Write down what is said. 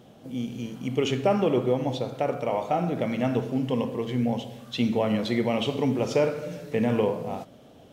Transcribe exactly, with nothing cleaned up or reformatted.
y, y, y proyectando lo que vamos a estar trabajando y caminando juntos en los próximos cinco años. Así que para nosotros un placer tenerlo a